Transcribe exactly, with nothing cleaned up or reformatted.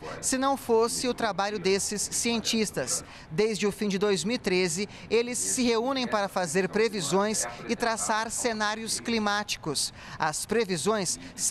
se não fosse o trabalho desses cientistas. Desde o fim de dois mil e treze, eles se reúnem para fazer previsões e traçar cenários climáticos. As previsões